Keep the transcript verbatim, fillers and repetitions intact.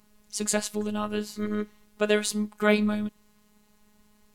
successful than others. Mm-hmm. But there are some great moments.